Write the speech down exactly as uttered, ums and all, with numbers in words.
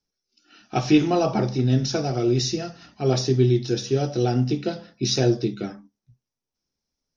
Afirma la pertinença de Galícia a la civilització atlàntica i cèltica.